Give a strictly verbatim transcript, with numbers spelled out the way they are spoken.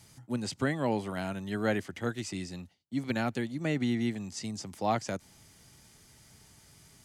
when the spring rolls around and you're ready for turkey season, you've been out there, you maybe have even seen some flocks out